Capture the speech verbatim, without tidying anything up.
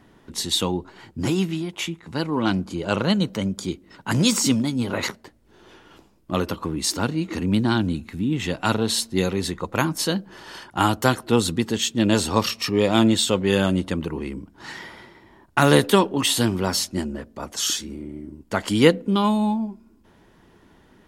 Jsou největší kverulanti a renitenti a nic jim není recht. Ale takový starý kriminálník ví, že arest je riziko práce a tak to zbytečně nezhořčuje ani sobě, ani těm druhým. Ale to už sem vlastně nepatří. Tak jednou